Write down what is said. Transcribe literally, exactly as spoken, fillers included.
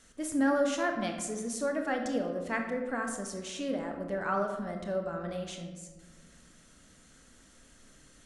This mellow, sharp mix is the sort of ideal the factory processors shoot at with their olive pimento abominations.